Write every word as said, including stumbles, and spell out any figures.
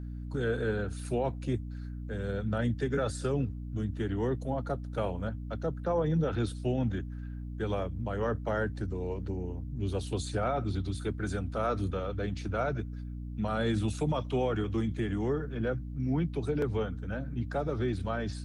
é, foque é, na integração do interior com a capital, né? A capital ainda responde pela maior parte do, do, dos associados e dos representados da, da entidade, mas o somatório do interior ele é muito relevante, né? E cada vez mais